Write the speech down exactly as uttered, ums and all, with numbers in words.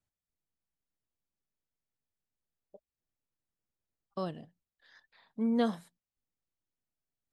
Ahora, no,